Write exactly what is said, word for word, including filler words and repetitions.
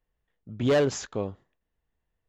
Bielsko